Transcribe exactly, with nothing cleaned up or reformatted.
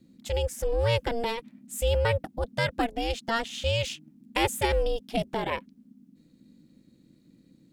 चुनिंग समूहें कन्नै सीमेंट उत्तर प्रदेश दा शीर्ष एस एम ई खेतर ऐ।